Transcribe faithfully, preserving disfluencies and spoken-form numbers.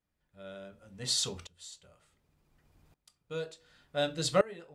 uh, and this sort of stuff. But um, there's very little